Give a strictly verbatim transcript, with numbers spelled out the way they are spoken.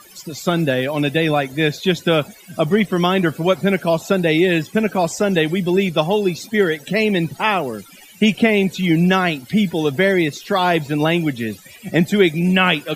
Sunday on a day like this. Just a, a brief reminder for what Pentecost Sunday is. Pentecost Sunday, we believe the Holy Spirit came in power. He came to unite people of various tribes and languages and to ignite a